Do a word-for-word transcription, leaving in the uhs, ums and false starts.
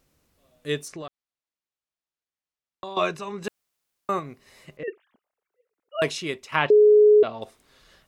It's like, oh, it's on the tongue. It's like she attached herself